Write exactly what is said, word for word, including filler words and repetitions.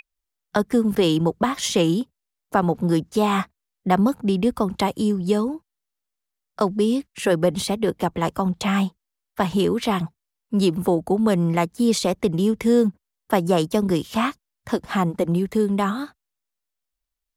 ở cương vị một bác sĩ và một người cha đã mất đi đứa con trai yêu dấu. Ông biết rồi mình sẽ được gặp lại con trai và hiểu rằng nhiệm vụ của mình là chia sẻ tình yêu thương và dạy cho người khác thực hành tình yêu thương đó.